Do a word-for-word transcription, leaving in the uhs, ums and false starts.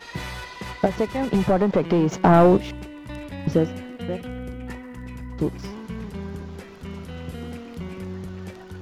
A second important factor is how users tools.